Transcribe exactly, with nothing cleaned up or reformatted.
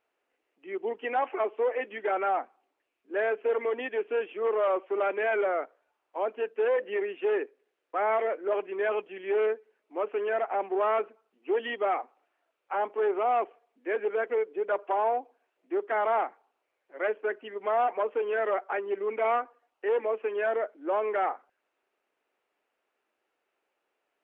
du Burkina Faso et du Ghana. Les cérémonies de ce jour solennel ont été dirigées par l'ordinaire du lieu, Monseigneur Ambroise Joliba, en présence des évêques de Dapao, de Kara, respectivement Monseigneur Agnilunda et Monseigneur Longa.